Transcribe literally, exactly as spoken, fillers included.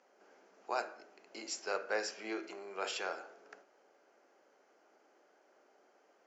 What is the best view in Russia?